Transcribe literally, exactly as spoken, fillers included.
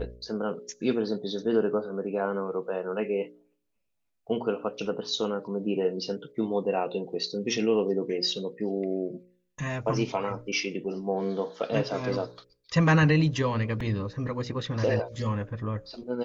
sembra, io per esempio se vedo le cose americane o europee, non è che comunque lo faccio da persona, come dire, mi sento più moderato in questo, invece loro vedo che sono più Eh, quasi proprio- fanatici di quel mondo. Fa- è Esatto, vero. esatto. Sembra una religione, capito? Sembra quasi quasi una Sì, religione per loro. sembra